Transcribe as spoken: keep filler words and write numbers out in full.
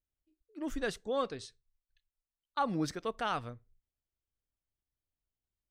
E no fim das contas, a música tocava.